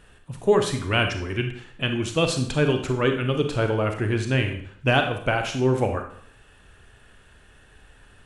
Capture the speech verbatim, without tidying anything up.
Of course he graduated, and was thus entitled to write another title after his name, that of Bachelor of Art.